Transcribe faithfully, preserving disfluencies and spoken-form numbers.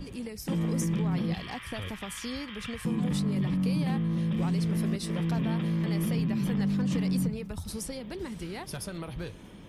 الى سوق اسبوعيه الاكثر تفاصيل باش نفهموا شنو هي الحكايه وعلاش ما فماش رقابه. انا سيده حسن الحنشي رئيس النيابه الخصوصيه بالمهديه. سي حسن مرحبا.